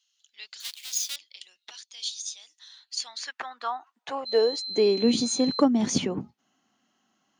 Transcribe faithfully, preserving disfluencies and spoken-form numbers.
Le gratuiciel et le partagiciel sont cependant tous deux des logiciels commerciaux.